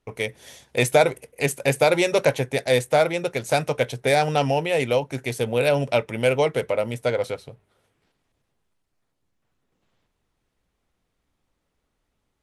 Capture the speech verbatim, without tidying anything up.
Porque estar, est- estar viendo cachete, estar viendo que el santo cachetea a una momia y luego que, que se muere a un- al primer golpe, para mí está gracioso.